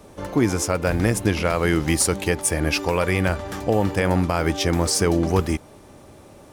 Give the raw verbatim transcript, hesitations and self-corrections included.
koji za sada ne snižavaju visoke cene školarina. Ovom temom bavit ćemo se u uvodi.